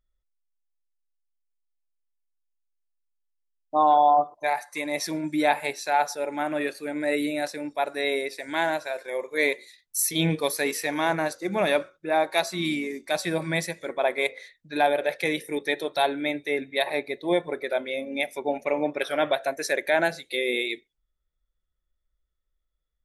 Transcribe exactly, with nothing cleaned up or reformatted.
No, tras- tienes un viajezazo, hermano. Yo estuve en Medellín hace un par de semanas, alrededor de cinco o seis semanas. Y bueno, ya, ya casi, casi dos meses, pero para que la verdad es que disfruté totalmente el viaje que tuve, porque también fue con, fueron con personas bastante cercanas y que